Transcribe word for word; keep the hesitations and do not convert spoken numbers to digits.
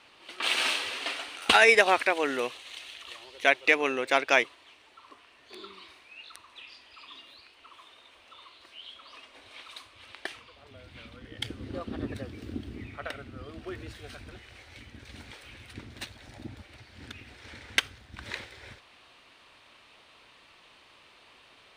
এই দেখো একটা পড়লো, চারটে পড়লো, চারকাই।